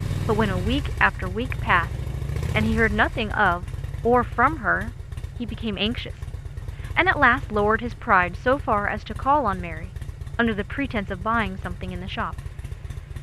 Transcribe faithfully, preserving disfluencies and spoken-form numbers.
But when a week after week passed, and he heard nothing of or from her, he became anxious, and at last lowered his pride so far as to call on Mary, under the pretense of buying something in the shop.